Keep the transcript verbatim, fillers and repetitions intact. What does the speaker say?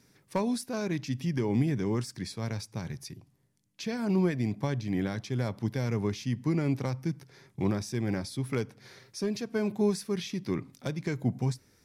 Fausta a recitit de o mie de ori scrisoarea stareței. Ce anume din paginile acelea putea răvăși până într-atât un asemenea suflet? Să începem cu sfârșitul, adică cu post.